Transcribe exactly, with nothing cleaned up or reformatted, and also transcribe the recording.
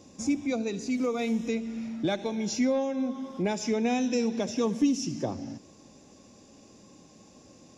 A principios del siglo veinte, la Comisión Nacional de Educación Física